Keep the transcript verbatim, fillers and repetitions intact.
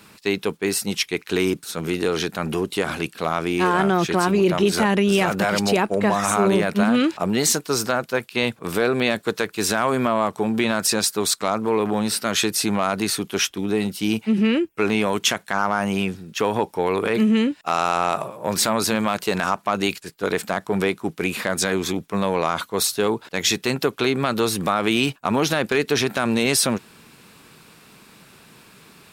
V tejto pesničke klip som videl, že tam dotiahli klavír. Áno, a klavír, gitary za, a zadarmo pomáhali a tak. Mm-hmm. A mne sa to zdá také veľmi ako také zaujímavá kombinácia s tou skladbou, lebo oni sú tam všetci mladí, sú to študenti, mm-hmm. plní očakávaní čohokoľvek. Mm-hmm. A on samozrejme má tie nápady, ktoré v takom veku prichádzajú s úplnou ľahkosťou. Takže tento klip ma dosť baví a možno aj preto, že tam nie som